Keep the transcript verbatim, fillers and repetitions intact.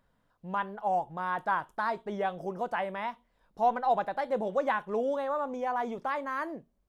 มันออกมาจากใต้เตียงคุณเข้าใจไหมพอมันออกมาจากใต้เตียงผมก็อยากรู้ไงว่ามันมีอะไรอยู่ใต้นั้น